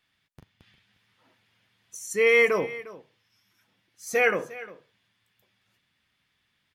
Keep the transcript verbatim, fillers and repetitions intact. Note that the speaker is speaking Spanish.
Cero. Cero.